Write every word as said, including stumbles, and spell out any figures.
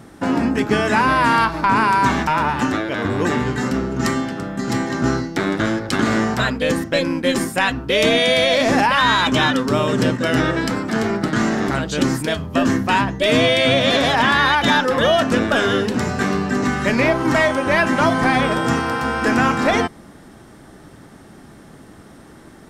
because I, I got a roll. Monday's been decided, I got a roll to burn. Conscience never fighted, I got a roll to burn. And if maybe there's no path, then I'll take